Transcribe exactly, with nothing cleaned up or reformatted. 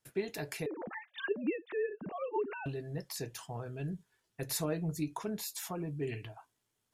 Bilderkennung Netze träumen, erzeugen sie kunstvolle Bilder.